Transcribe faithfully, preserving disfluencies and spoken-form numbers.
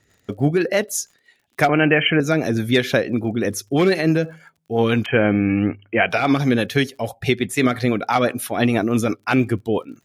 Google Ads, kann man an der Stelle sagen. Also wir schalten Google Ads ohne Ende. Und ähm, ja, da machen wir natürlich auch P P C-Marketing und arbeiten vor allen Dingen an unseren Angeboten.